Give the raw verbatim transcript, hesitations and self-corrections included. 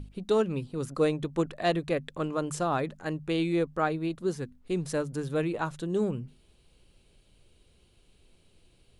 He told me he was going to put Educate on one side and pay you a private visit himself this very afternoon.